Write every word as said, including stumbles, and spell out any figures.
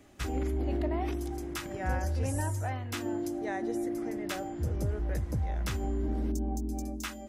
Just thicken it? Yeah. Just clean just, up and... Uh, yeah, just to clean it up a little bit, yeah.